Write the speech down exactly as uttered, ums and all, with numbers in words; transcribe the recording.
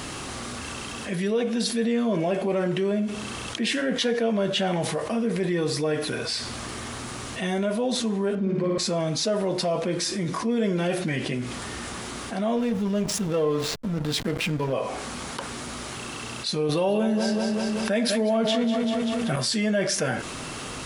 If you like this video and like what I'm doing, be sure to check out my channel for other videos like this. And I've also written books on several topics, including knife making, and I'll leave the links to those in the description below. So as always, thanks for watching, and I'll see you next time.